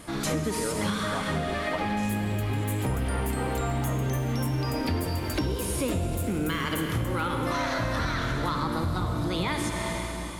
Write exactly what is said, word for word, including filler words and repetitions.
To the sky. He said, Madam Crow, while the loneliest